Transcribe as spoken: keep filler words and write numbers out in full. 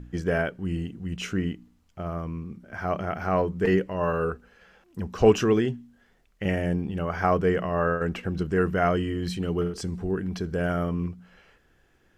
that we we treat, um, how how they are, you know, culturally, and you know how they are in terms of their values. You know, what's important to them.